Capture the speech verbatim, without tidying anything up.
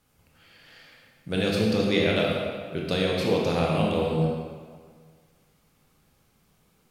Men jag tror inte att vi är där, utan jag tror att det här handlar om